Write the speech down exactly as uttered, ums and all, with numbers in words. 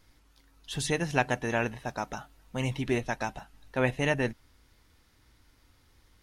Su sede es la Catedral de Zacapa, municipio de Zacapa, cabecera del